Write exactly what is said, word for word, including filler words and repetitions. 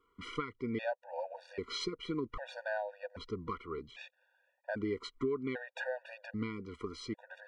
fact in the Emperor was the exceptional personality of Mister Butteridge, and the extraordinary terms he demanded for the secret of